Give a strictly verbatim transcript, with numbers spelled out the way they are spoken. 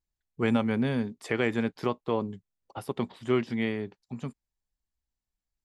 왜냐면은 제가 예전에 들었던 봤었던 구절 중에 엄청